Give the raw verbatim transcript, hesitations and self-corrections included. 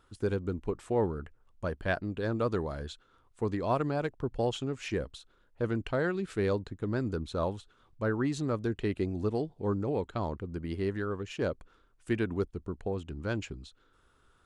that have been put forward, by patent and otherwise, for the automatic propulsion of ships have entirely failed to commend themselves by reason of their taking little or no account of the behavior of a ship fitted with the proposed inventions.